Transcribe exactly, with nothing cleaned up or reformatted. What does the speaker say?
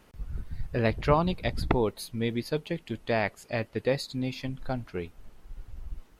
Electronic exports may be subject to tax at the destination country.